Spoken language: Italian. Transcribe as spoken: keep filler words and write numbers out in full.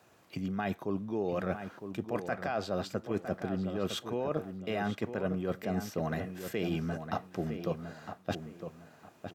e di Michael Gore, Michael che porta a casa la statuetta per il miglior score e anche per la miglior canzone, Fame, appunto.